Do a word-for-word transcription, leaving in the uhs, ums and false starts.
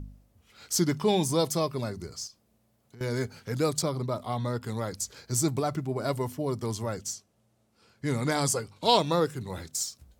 See, the coons love talking like this. Yeah, they, they love talking about our American rights, as if black people were ever afforded those rights. You know, now it's like, oh, American rights.